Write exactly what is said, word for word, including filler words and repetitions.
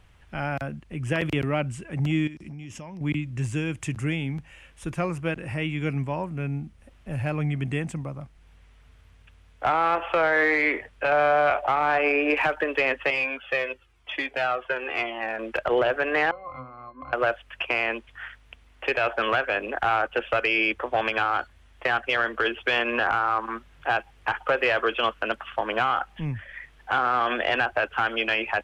uh, Xavier Rudd's a new new song, We Deserve to Dream. So tell us about how you got involved and how long you've been dancing, brother. Uh, so uh, I have been dancing since two thousand eleven now. Um, I left Cairns two thousand eleven uh, to study performing art down here in Brisbane um, at A C P A, the Aboriginal Centre Performing Arts. Mm. Um, and at that time, you know, you had